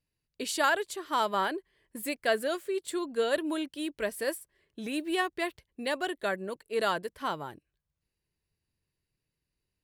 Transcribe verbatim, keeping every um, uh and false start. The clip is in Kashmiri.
اِشارٕ چھ ہاوان زِ قذافی چھُ غٲر مُلکی پریسَس لیبیا پٮ۪ٹھٕ نٮ۪بر کڑنُک اِرادٕ تھاوان۔